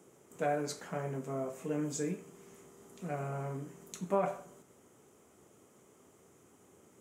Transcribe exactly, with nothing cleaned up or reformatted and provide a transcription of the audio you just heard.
that is kind of uh, flimsy, um, but